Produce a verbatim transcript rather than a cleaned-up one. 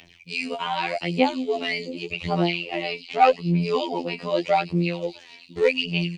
You are a young woman, you become a, a drug mule, what we call a drug mule, bringing in